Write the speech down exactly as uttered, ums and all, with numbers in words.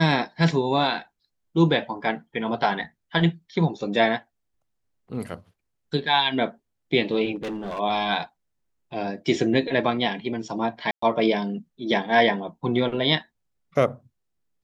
ถ้าถ้าถือว่ารูปแบบของการเป็นอมตะเนี่ยถ้าที่ที่ผมสนใจนะอืมครับคือการแบบเปลี่ยนตัวเองเป็นแบบว่าเอ่อจิตสำนึกอะไรบางอย่างที่มันสามารถถ่ายทอดไปยังอีกอย่างได้อย่างแบบหุ่นยนต์อะไรเงี้ยครับ